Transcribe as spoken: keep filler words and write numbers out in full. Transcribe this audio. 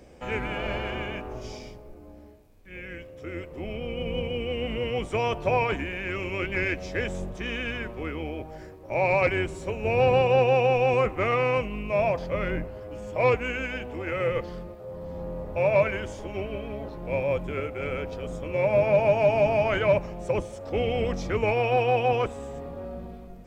И ты думу затаил нечестивую, али славе нашей завидуешь, али служба тебе честная соскучилась?